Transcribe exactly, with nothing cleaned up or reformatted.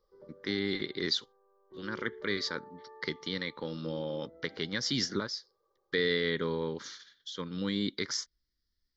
es una represa que tiene como pequeñas islas, pero son muy